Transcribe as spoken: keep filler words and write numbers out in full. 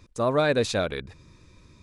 "It's all right," I shouted.